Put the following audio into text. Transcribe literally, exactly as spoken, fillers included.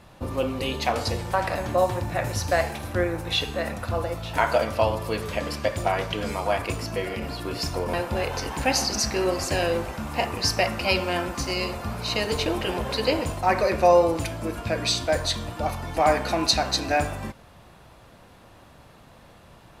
Run the charity. I got involved with Pet Respect through Bishop Burton College. I got involved with Pet Respect by doing my work experience with school. I worked at Preston School, so Pet Respect came round to show the children what to do. I got involved with Pet Respect via contacting them.